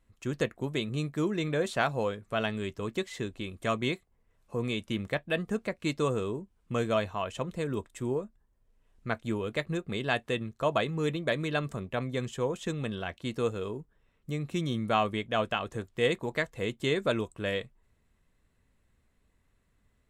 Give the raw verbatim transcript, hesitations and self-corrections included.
Chủ tịch của Viện Nghiên cứu Liên đới xã hội và là người tổ chức sự kiện cho biết, hội nghị tìm cách đánh thức các Kitô hữu, mời gọi họ sống theo luật Chúa. Mặc dù ở các nước Mỹ Latin có bảy mươi đến bảy mươi lăm phần trăm dân số xưng mình là Kitô hữu, nhưng khi nhìn vào việc đào tạo thực tế của các thể chế và luật lệ,